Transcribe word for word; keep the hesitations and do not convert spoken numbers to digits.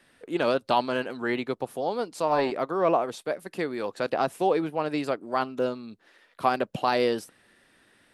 you know, a dominant and really good performance. I, I grew a lot of respect for Kyrgios because I, I thought he was one of these like random kind of players